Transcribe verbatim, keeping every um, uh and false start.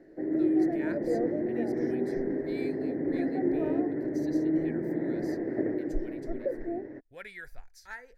those gaps, and he's going to really, really be a consistent hitter for us in twenty twenty-three. What are your thoughts? I